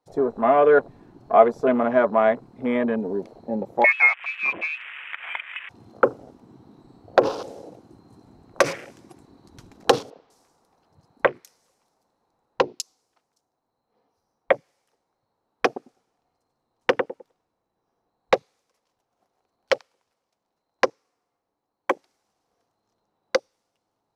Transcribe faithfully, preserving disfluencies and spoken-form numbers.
Two with my other. Obviously, I'm going to have my hand in the in the far.